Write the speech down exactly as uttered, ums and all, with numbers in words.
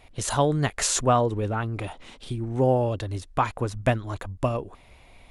His whole neck swelled with anger. He roared, and his back was bent like a bow.